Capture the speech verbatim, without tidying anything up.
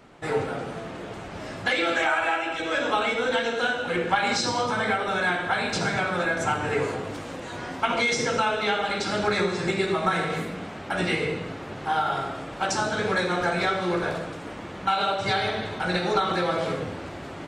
ദൈവത്തെ ആരാധിക്കുന്നു എന്ന് പറയുന്നതിനടുത്ത് ഒരു പരിശോധന കടന്നു വരാൻ, പരീക്ഷ കടന്നു വരാൻ സാധ്യതയുണ്ട്. നമുക്ക് യേശു കർത്താവിന്റെ ആ പരീക്ഷണം കൂടെ ഒന്ന് ചിന്തിക്കുന്നത് നന്നായിരിക്കും. അതിന്റെ പശ്ചാത്തലം കൂടെ നമുക്ക് അറിയാവുന്നതുകൊണ്ട് നാലാം അധ്യായം അതിന്റെ മൂന്നാമത്തെ വാക്യം.